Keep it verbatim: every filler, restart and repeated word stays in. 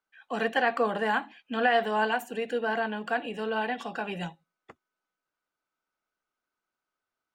Horretarako, ordea, nola edo hala zuritu beharra neukan idoloaren jokabidea.